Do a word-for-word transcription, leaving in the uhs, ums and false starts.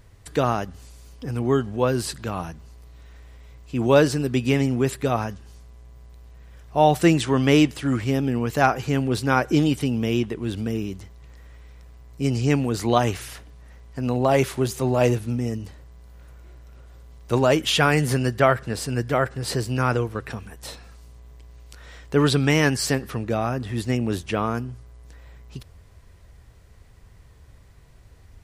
God, and the Word was God. He was in the beginning with God. All things were made through Him, and without Him was not anything made that was made. In Him was life, and the life was the light of men. The light shines in the darkness, and the darkness has not overcome it. There was a man sent from God whose name was John.